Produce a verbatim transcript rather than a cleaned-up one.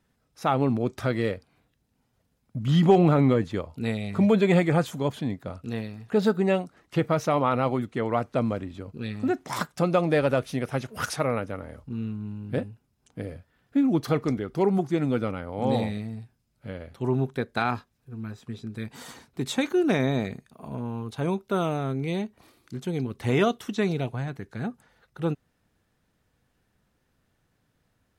싸움을 못하게 미봉한 거죠. 네. 근본적인 해결할 수가 없으니까. 네. 그래서 그냥 계파 싸움 안 하고 육 개월 왔단 말이죠. 네. 근데 딱 전당대회가 닥치니까 다시 확 살아나잖아요. 음. 네? 네. 이걸 어떻게 할 건데요? 도루묵 되는 거잖아요. 네. 네. 도루묵 됐다 이런 말씀이신데, 근데 최근에 어, 자유한국당의 일종의 뭐 대여 투쟁이라고 해야 될까요? 그런